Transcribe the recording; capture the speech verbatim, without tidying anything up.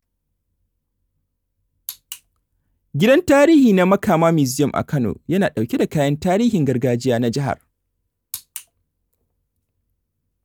Gidan Tarihi na Makama Museum a Kano yana ɗauke da kayan tarihin gargajiya na jihar.